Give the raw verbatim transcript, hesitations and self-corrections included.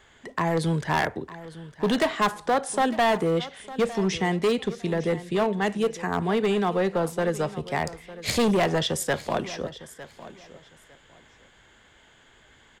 ارزون تر بود. حدود هفتاد سال بعدش یه فروشنده‌ای تو فیلادلفیا اومد یه طعمایی به این آبای گازدار اضافه کرد. خیلی ازش استقبال شد.